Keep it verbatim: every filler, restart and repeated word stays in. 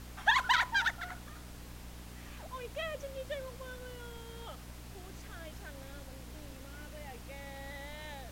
โอ้ยแกฉันดีใจมากๆเลยอ่ะผู้ชายฉันนะมันดีมากเลยอ่ะแก